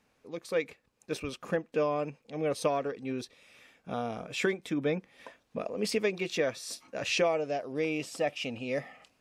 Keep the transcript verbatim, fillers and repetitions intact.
It looks like this was crimped on. I'm going to solder it and use uh, shrink tubing. But let me see if I can get you a, a shot of that raised section here.